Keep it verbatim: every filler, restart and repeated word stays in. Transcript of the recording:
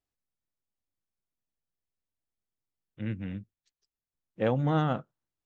Uhum. É uma,